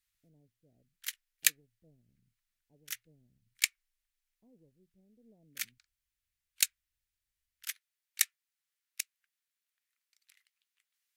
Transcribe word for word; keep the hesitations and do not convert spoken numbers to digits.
And I said, I will burn, I will burn. I will return to London.